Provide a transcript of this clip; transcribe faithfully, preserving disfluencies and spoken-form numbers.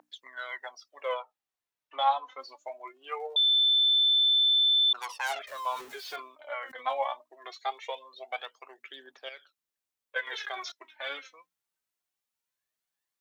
ist ein ganz guter Plan für so Formulierungen. Das werde ich mir mal ein bisschen äh, genauer angucken. Das kann schon so bei der Produktivität, denke ich, ganz gut helfen.